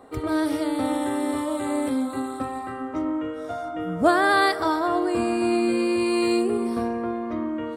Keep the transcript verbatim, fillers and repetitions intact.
my hand. Why are we